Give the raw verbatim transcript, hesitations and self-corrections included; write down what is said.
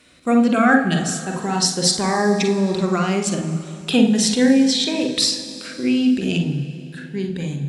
From the darkness across the star-jeweled horizon came mysterious shapes, creeping, creeping.